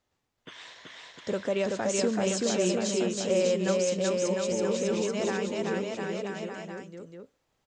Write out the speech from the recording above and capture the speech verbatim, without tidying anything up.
Trocaria, Trocaria facilmente, facilmente é, não se não se não se entendeu?